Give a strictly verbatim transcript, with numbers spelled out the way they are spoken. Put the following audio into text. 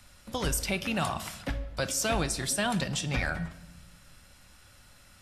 is taking off, but so is your sound engineer.